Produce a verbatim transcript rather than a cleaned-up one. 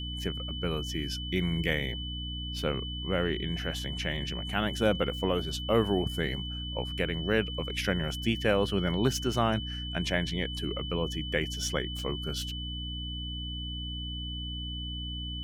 active abilities in-game. So very interesting change in mechanics there, but it follows this overall theme of getting rid of extraneous details within list design and changing it to ability data slate focused.